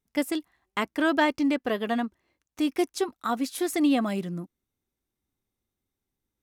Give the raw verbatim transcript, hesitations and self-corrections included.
സർക്കസിൽ അക്രോബാറ്റിൻറെ പ്രകടനം തികച്ചും അവിശ്വസനീയമായിരുന്നു!